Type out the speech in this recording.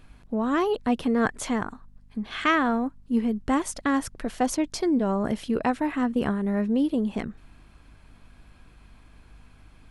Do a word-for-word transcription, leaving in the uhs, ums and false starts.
Why, I cannot tell, and how, you had best ask Professor Tyndall if you ever have the honor of meeting him.